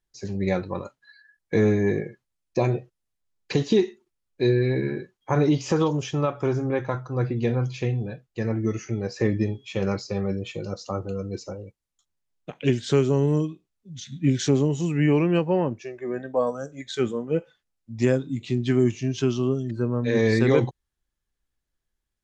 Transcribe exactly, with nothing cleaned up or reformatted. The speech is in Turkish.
gibi geldi bana. Ee, yani peki e, hani ilk sezon dışında Prison Break hakkındaki genel şeyin ne? Genel görüşün ne? Sevdiğin şeyler, sevmediğin şeyler, sahneler vesaire. İlk sezonu ilk sezonsuz bir yorum yapamam çünkü beni bağlayan ilk sezon ve diğer ikinci ve üçüncü sezonu izlemem Ee, sebep yok